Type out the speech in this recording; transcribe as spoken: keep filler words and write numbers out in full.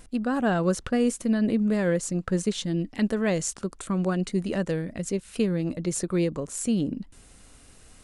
Ibarra was placed in an embarrassing position, and the rest looked from one to the other as if fearing a disagreeable scene.